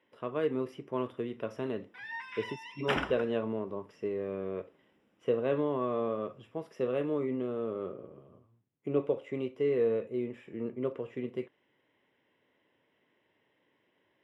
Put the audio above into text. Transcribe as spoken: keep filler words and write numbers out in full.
Travail, mais aussi pour notre vie personnelle. Et c'est ce qui manque dernièrement. Donc c'est euh, c'est vraiment, euh, je pense que c'est vraiment une, euh, une opportunité euh, et une, ch- une, une opportunité